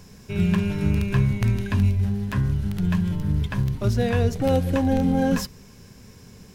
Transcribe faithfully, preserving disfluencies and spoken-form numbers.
'Cause there's nothing in this